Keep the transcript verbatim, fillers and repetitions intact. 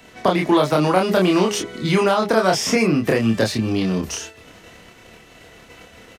pel·lícules de noranta minuts i una altra de cent trenta-cinc minuts.